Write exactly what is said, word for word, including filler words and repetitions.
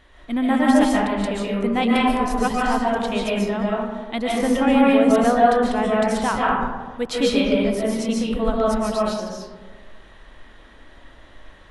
In another second or two, the night king was thrust out of the chaise window, and a stentorian voice bellowed to the driver to stop, which he did as soon as he could pull up his horses.